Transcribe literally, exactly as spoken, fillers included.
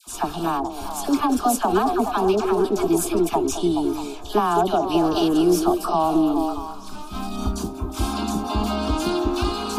สหรัฐซึ่งท่านก็สามารถรับฟังได้ทางอินเทอร์เน็ตเช่นกันที่ ลาว ดอท วี โอ เอ นิวส์ ดอท คอม